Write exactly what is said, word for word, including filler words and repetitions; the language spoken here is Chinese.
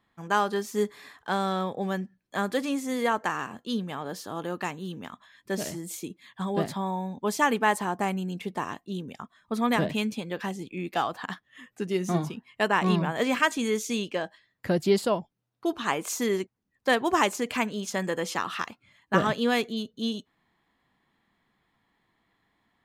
讲到就是呃，我们呃最近是要打疫苗的时候，流感疫苗的时期，然后我从我下礼拜才要带妮妮去打疫苗，我从两天前就开始预告她这件事情、嗯、要打疫苗、嗯、而且她其实是一个可接受不排斥对不排斥看医生的的小孩，然后因为医医